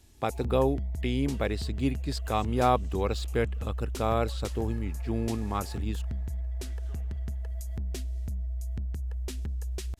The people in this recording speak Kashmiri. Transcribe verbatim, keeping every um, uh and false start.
پتہٕ گوٚو ٹیٖم برصغیر کِس کامیاب دورَس پٮ۪ٹھ ٲخٕر کار ستووُہِم جوٗن مارسیلٕز